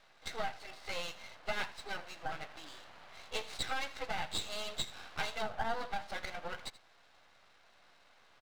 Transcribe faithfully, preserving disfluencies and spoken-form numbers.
to us and say, that's where we want to be. It's time for that change. I know all of us are going to work together.